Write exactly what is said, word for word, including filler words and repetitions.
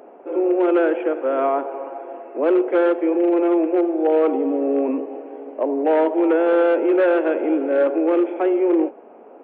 ولا شفاعة والكافرون هم الظالمون. الله لا إله إلا هو الحي القيوم